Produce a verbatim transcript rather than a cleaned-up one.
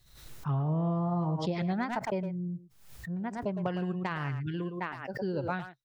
อ๋อโอเคอันนั้นน่าจะเป็นอันนั้นน่าจะเป็นบอลลูนด่านบอลลูนด่านก็คือแบบว่า